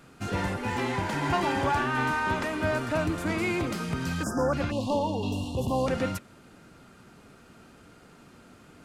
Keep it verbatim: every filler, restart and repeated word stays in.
Out in the country, there's more to behold, there's more to be